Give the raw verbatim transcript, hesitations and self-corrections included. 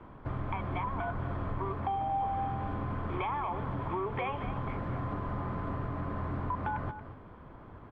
And now, group four. Now, group eight.